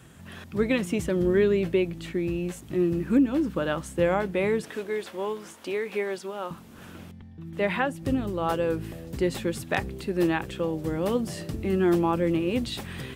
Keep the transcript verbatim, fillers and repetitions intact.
We're gonna see some really big trees, and who knows what else. There are bears, cougars, wolves, deer here as well. There has been a lot of disrespect to the natural world in our modern age,